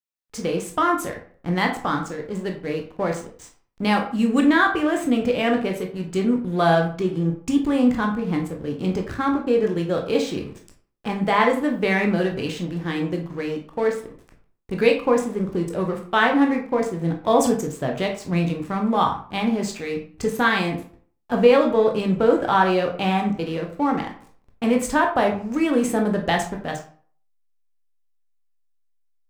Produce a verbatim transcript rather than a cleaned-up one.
today's sponsor, and that sponsor is the Great Courses. Now, you would not be listening to Amicus if you didn't love digging deeply and comprehensively into complicated legal issues, and that is the very motivation behind the Great Courses. The Great Courses includes over five hundred courses in all sorts of subjects, ranging from law and history to science, available in both audio and video formats. And it's taught by really some of the best professors.